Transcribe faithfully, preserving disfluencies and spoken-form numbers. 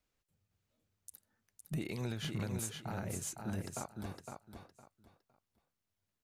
The Englishman's eyes lit up.